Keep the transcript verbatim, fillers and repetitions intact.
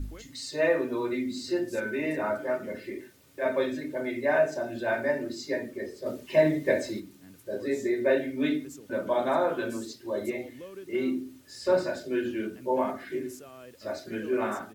succès ou nos réussites de ville en termes de chiffres. La politique familiale, ça nous amène aussi à une question qualitative, c'est-à-dire d'évaluer le bonheur de nos citoyens. Et ça, ça se mesure pas en chiffres, ça se mesure en